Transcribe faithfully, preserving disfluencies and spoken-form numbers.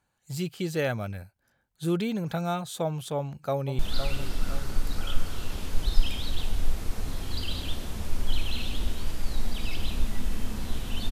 जिखिजायामानो, जुदि नोंथाङा सम-सम गावनि